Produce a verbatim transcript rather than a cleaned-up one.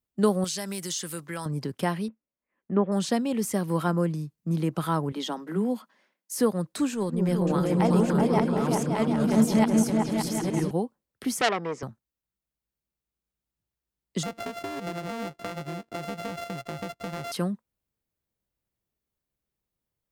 n'auront jamais de cheveux blancs ni de caries, n'auront jamais le cerveau ramolli, ni les bras ou les jambes lourds, seront toujours numéro un à l'école, à l'université, au bureau, plus à la maison. Je préfère